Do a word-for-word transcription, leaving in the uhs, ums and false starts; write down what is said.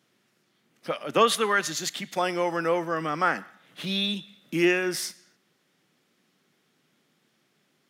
So those are the words that just keep playing over and over in my mind. He is